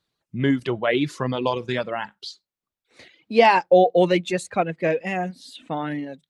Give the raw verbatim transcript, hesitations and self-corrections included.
moved away from a lot of the other apps. Yeah, or or they just kind of go, yeah, it's fine.